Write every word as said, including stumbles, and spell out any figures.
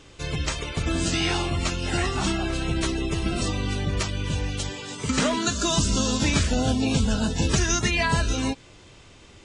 From the coast of Ipanema to the island.